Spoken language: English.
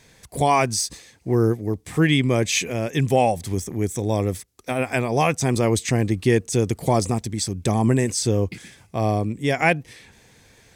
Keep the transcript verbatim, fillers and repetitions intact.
quads were were pretty much uh, involved with with a lot of, and a lot of times I was trying to get uh, the quads not to be so dominant. So um, yeah, I'd